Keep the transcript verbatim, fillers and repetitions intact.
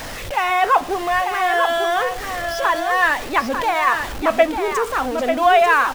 แกขอบคุณมากนะฉันอะอยากให้แกมาเป็นเพื่อนเจ้าสาวของฉันด้วยอะ